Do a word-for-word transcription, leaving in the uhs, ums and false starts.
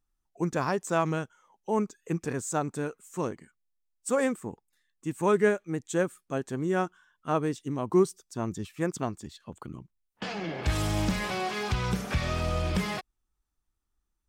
unterhaltsame und interessante Folge. Zur Info: Die Folge mit Jeff Baltemia habe ich im August zwanzig vierundzwanzig aufgenommen.